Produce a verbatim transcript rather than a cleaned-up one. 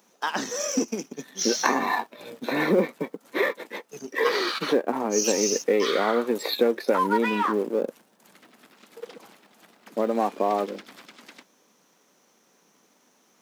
Oh, he's like, he's, hey, all of his strokes are meaning to it, but what of my father?